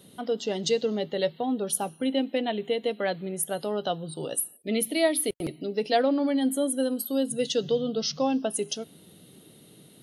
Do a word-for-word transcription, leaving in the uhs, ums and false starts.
ato që janë gjetur me telefon ndërsa priten penalitete për administratorët abuzues. Ministria e Arsimit nuk deklaron numrin e nxënësve dhe mësuesve që do të ndëshkohen pasi çë